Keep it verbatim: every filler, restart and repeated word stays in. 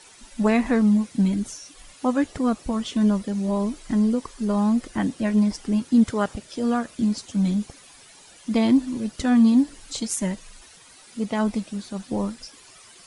where her movements over to a portion of the wall and looked long and earnestly into a peculiar instrument. Then, returning, she said, without the use of words,